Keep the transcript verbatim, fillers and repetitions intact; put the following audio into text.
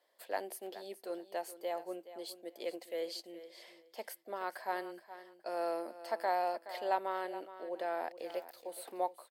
Pflanzen gibt und dass der Hund nicht mit irgendwelchen Textmarkern, äh, Tackerklammern oder Elektrosmog